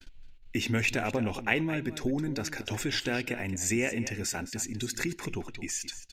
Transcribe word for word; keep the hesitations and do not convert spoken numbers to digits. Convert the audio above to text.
Ich möchte aber noch einmal betonen, dass Kartoffelstärke ein sehr interessantes Industrieprodukt ist.